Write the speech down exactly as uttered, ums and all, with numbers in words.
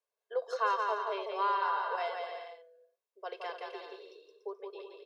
ลูกค้าคอมเพลนว่าแวนบริการไม่ดีพูดไม่ดี